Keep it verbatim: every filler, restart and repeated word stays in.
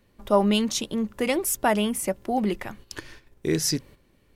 atualmente em transparência pública? Esse